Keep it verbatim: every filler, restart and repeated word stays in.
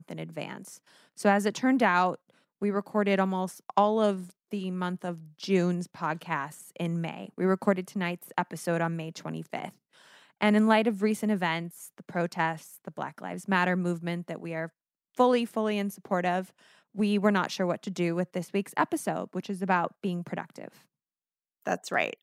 in advance. So as it turned out, we recorded almost all of the month of June's podcasts in May. We recorded tonight's episode on May twenty-fifth. And in light of recent events, the protests, the Black Lives Matter movement that we are fully, fully in support of, we were not sure what to do with this week's episode, which is about being productive. That's right.